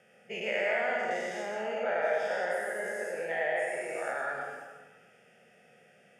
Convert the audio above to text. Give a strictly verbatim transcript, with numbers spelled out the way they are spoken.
The air is generally pressurized to the United States Army.